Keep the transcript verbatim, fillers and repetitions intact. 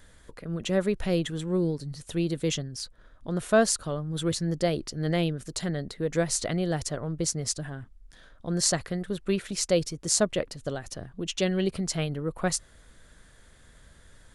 in which every page was ruled into three divisions. On the first column was written the date and the name of the tenant who addressed any letter on business to her. On the second was briefly stated the subject of the letter, which generally contained a request